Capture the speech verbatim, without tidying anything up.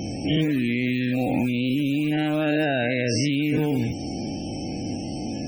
للمؤمنين ولا يزيد